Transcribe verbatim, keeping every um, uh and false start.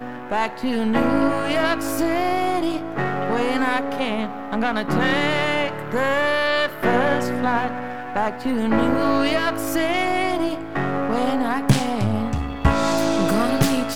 back to New York City when I can. I'm gonna take the first flight back to New York City when I can. I'm gonna meet